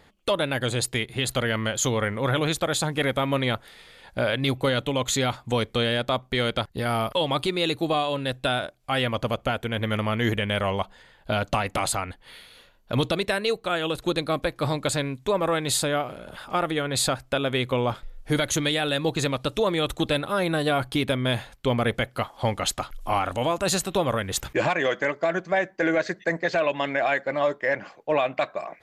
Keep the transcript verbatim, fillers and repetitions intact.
Todennäköisesti historiamme suurin. Urheiluhistoriassahan kirjataan monia ö, niukkoja tuloksia, voittoja ja tappioita. Ja omakin mielikuva on, että aiemmat ovat päättyneet nimenomaan yhden erolla ö, tai tasan. Mutta mitään niukkaa ei ollut kuitenkaan Pekka Honkasen tuomaroinnissa ja arvioinnissa tällä viikolla. Hyväksymme jälleen mukisematta tuomiot kuten aina ja kiitämme tuomari Pekka Honkasta arvovaltaisesta tuomaroinnista. Ja harjoitelkaa nyt väittelyä sitten kesälomanne aikana oikein olan takaa.